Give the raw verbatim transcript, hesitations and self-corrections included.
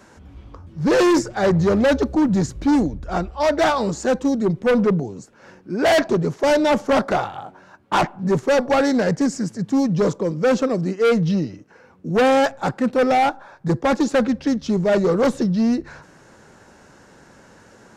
This ideological dispute and other unsettled imponderables led to the final fracas at the February nineteen sixty-two Jos Convention of the A G, where Akintola, the party secretary Chief Ayo Rosiji,